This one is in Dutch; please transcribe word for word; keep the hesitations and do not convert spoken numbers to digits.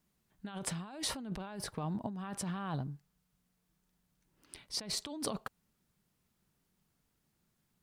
naar het huis van de bruid kwam om haar te halen. Zij stond al